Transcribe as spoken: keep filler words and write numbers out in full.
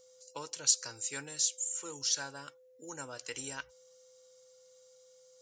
Otras canciones fue usada una batería